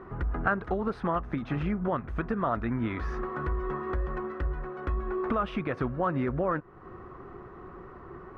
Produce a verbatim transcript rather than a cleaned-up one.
and all the smart features you want for demanding use. Plus, you get a one-year warranty.